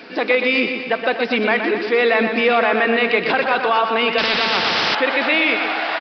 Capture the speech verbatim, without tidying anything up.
सकेगी जब तक किसी मैट्रिक फेल एमपी और एमएनए के घर का तवाफ नहीं करेगा। फिर किसी